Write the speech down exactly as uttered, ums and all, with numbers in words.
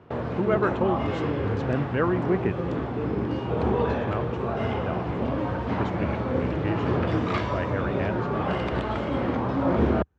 Whoever told this has been very wicked. Well, History and Communication by Harry Anderson.